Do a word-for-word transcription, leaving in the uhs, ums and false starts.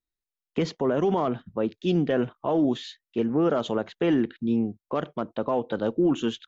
Kes pole rumal, vaid kindel, aus, kel võõras oleks pelg ning kartmata kaotada kuulsust,